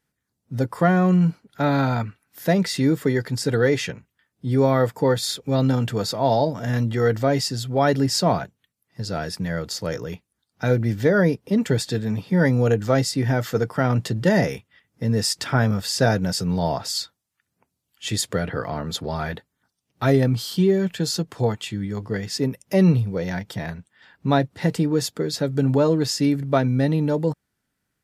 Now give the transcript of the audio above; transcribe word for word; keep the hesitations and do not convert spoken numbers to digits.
The Crown, uh, thanks you for your consideration. You are, of course, well known to us all, and your advice is widely sought. His eyes narrowed slightly. I would be very interested in hearing what advice you have for the Crown today, in this time of sadness and loss. She spread her arms wide. I am here to support you, Your Grace, in any way I can. My petty whispers have been well received by many noble...